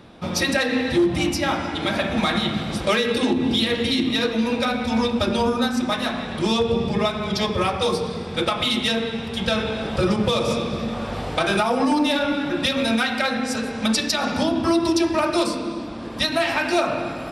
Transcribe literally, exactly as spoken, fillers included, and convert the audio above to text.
现在有地价，你们还不满意？ Oleh itu P M P dia umumkan turun penurunan sebanyak dua perpuluhan tujuh peratus, tetapi dia kita terlupa. Pada dahulunya dia menaikkan mencecah dua puluh tujuh peratus. Dia naik harga.